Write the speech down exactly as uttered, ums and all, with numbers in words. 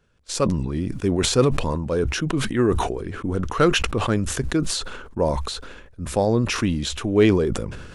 Suddenly they were set upon by a troop of Iroquois who had crouched behind thickets, rocks, and fallen trees to waylay them.